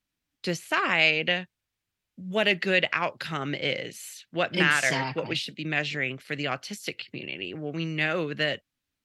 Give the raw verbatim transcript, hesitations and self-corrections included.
decide what a good outcome is, what matters, exactly. what we should be measuring for the autistic community. Well, we know that